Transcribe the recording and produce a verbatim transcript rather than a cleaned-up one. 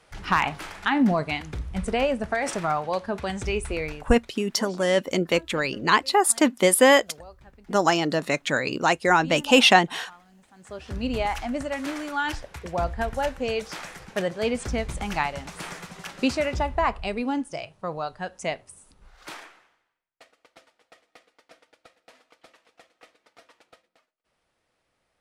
Hi, I'm Morgan, and today is the first of our World Cup Wednesday series. Equip you to live in victory, not just to visit the land of victory, like you're on vacation. Following us on social media and visit our newly launched World Cup webpage for the latest tips and guidance. Be sure to check back every Wednesday for World Cup tips.